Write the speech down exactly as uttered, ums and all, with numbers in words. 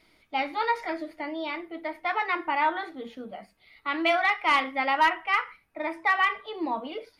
Les dones que el sostenien protestaven amb paraules gruixudes en veure que els de la barca restaven immòbils.